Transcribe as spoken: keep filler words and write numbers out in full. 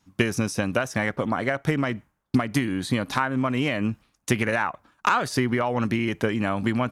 business and investing. I got to put my, I got to pay my my dues, you know, time and money in to get it out. Obviously, we all want to be at the, you know, we want